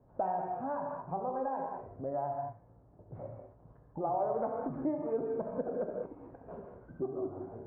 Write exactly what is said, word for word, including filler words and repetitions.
แต่ถ้าทำแล้วไม่ได้เป็นไงเราจะไม่ต้องที่อื่น